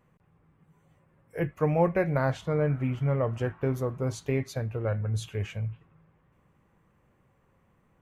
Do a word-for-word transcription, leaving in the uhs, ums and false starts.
It promoted national and regional objectives of the state central administration.